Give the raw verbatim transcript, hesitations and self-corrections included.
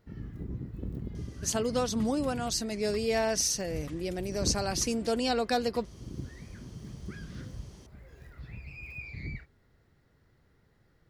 Saludos, muy buenos mediodías, eh, bienvenidos a la sintonía local de COPE.